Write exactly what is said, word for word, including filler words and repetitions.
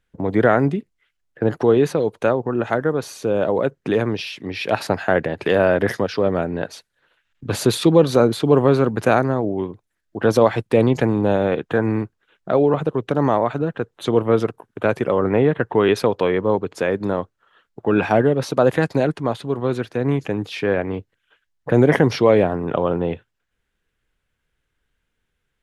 المديرة عندي كانت كويسة وبتاع وكل حاجة، بس آه، أوقات تلاقيها مش مش أحسن حاجة، يعني تلاقيها رخمة شوية مع الناس. بس السوبر السوبرفايزر بتاعنا و... وكذا واحد تاني كان كان أول واحدة كنت أنا مع واحدة كانت السوبرفايزر بتاعتي الأولانية، كانت كويسة وطيبة وبتساعدنا وكل حاجة. بس بعد كده اتنقلت مع سوبرفايزر تاني، كانش يعني كان رخم شوية عن الأولانية.